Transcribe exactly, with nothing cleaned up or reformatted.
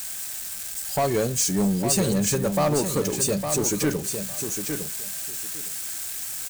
花园使用无限延伸的巴洛克轴线，就是这种线，就是这种线，就是这种。